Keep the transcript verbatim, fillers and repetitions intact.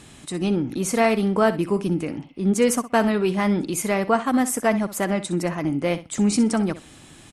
중인 이스라엘인과 미국인 등 인질 석방을 위한 이스라엘과 하마스 간 협상을 중재하는 데 중심적 역